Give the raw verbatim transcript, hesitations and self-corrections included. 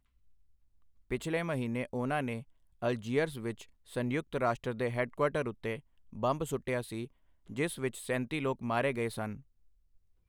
ਪਿਛਲੇ ਮਹੀਨੇ ਉਨ੍ਹਾਂ ਨੇ ਅਲਜੀਅਰਸ ਵਿੱਚ ਸੰਯੁਕਤ ਰਾਸ਼ਟਰ ਦੇ ਹੈੱਡਕੁਆਰਟਰ ਉੱਤੇ ਬੰਬ ਸੁੱਟਿਆ ਸੀ, ਜਿਸ ਵਿੱਚ ਸੈਂਤੀ ਲੋਕ ਮਾਰੇ ਗਏ ਸਨ।